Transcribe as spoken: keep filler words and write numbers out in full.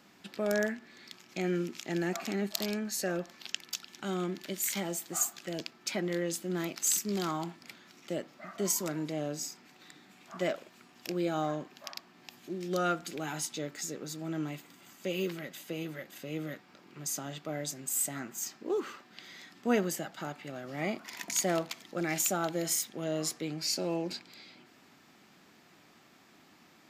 bar and and that kind of thing. So um, it has this the tender as the night smell that this one does, that we all loved last year because it was one of my favorite, favorite, favorite massage bars and scents. Woo! Boy, was that popular, right? So when I saw this was being sold,